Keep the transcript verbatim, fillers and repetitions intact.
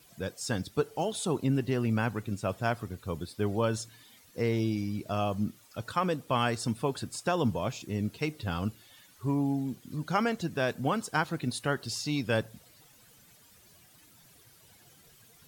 that sense. But also in the Daily Maverick in South Africa, Cobus, there was a um, a comment by some folks at Stellenbosch in Cape Town who who commented that once Africans start to see that